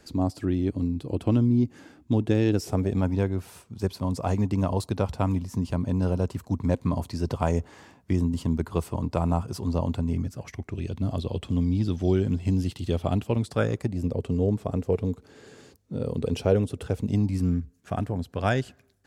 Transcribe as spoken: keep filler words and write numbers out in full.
das Mastery und Autonomy Modell. Das haben wir immer wieder, gef- selbst wenn wir uns eigene Dinge ausgedacht haben, die ließen sich am Ende relativ gut mappen auf diese drei wesentlichen Begriffe. Und danach ist unser Unternehmen jetzt auch strukturiert. Ne? Also Autonomie sowohl hinsichtlich der Verantwortungsdreiecke, die sind autonom, Verantwortung äh, und Entscheidungen zu treffen in diesem Verantwortungsbereich.